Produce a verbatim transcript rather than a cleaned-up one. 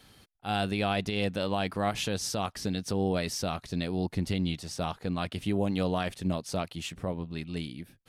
uh, the idea that like Russia sucks and it's always sucked and it will continue to suck. And like if you want your life to not suck, you should probably leave.